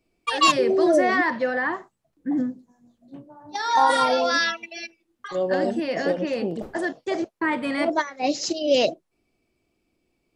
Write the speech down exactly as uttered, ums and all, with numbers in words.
Okay, Pungse Arab vô lá. Okay, okay. Also, cái bài này